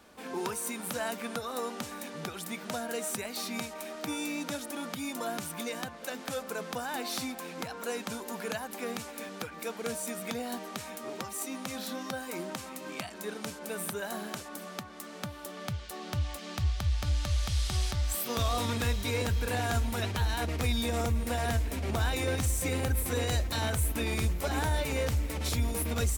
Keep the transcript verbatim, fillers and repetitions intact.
Осень за окном, дождик моросящий, ты идешь другим, а взгляд такой пропащий. Я пройду украдкой, только бросив взгляд, вовсе не желаю я вернуть назад. Словно ветром опыленно, мое сердце остывает, чувство